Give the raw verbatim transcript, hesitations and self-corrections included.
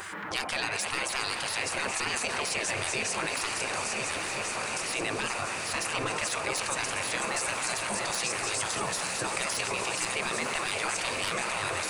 ya que la distancia a la existencia es difícil de medir con exactitud. Sin embargo, se estima que su disco de expresión es de tres punto cinco años luz, lo que es significativamente mayor que el diámetro de nuestro